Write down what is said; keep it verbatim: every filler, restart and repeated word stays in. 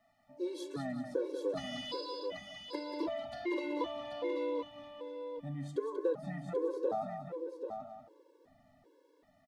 E-string sensor. And you store that sensor.